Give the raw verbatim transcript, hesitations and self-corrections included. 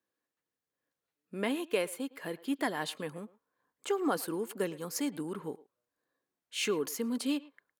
میں ایک ایسے گھر کی تلاش میں ہوں جو مصروف گلیوں سے دور ہو۔ شور سے مجھے